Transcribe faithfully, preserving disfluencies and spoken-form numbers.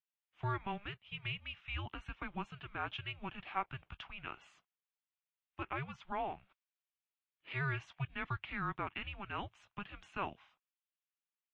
For a moment, he made me feel as if I wasn't imagining what had happened between us. But I was wrong. Harris would never care about anyone else but himself.